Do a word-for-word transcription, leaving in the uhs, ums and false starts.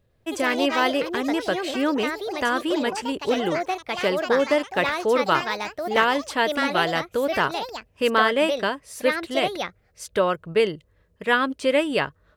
जाने वाले अन्य पक्षियों में तावी मछली उल्लू, चलकोदर कठफोड़वा, लाल छाती वाला तोता, हिमालय का स्विफ्टलेट, स्टॉर्क बिल, राम चिरैया